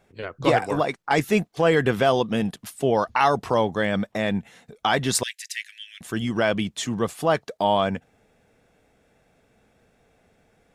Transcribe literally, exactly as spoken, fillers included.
Yeah, go yeah ahead, like I think player development for our program, and I just like to take a moment for you, Rabbi, to reflect on